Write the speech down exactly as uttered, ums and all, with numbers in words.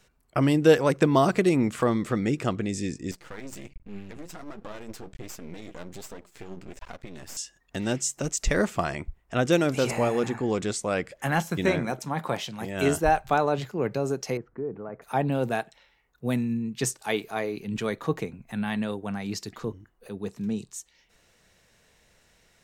I mean, the like the marketing from, from meat companies is, is crazy. Mm. Every time I bite into a piece of meat, I'm just like filled with happiness, and that's that's terrifying. And I don't know if that's yeah. biological or just like. And that's the thing. Know, that's my question. Like, yeah. is that biological or does it taste good? Like, I know that when just I I enjoy cooking, and I know when I used to cook with meats,